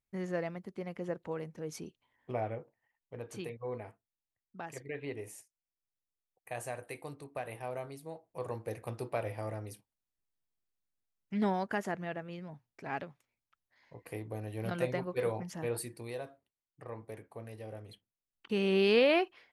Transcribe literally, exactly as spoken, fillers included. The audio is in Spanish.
necesariamente tiene que ser pobre, entonces sí. Claro. Bueno, te Sí, tengo una. ¿Qué vas. prefieres? ¿Casarte con tu pareja ahora mismo o romper con tu pareja ahora mismo? No, casarme ahora mismo, claro. Ok, bueno, yo no No lo tengo, tengo que pero, pensar. pero si tuviera romper con ella ahora mismo. ¿Qué?